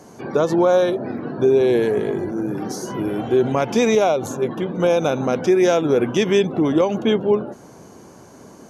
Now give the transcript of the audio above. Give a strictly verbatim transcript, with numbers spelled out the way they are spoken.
That's why the, the materials, equipment and materials were given to young people